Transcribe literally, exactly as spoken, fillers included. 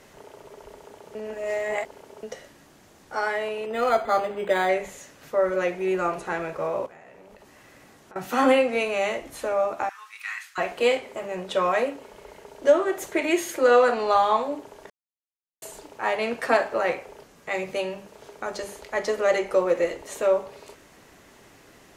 And I know I promised you guys for like really long time ago, and I'm finally doing it, so I hope you guys like it and enjoy. Though it's pretty slow and long, I didn't cut like anything. I'll just I just let it go with it. So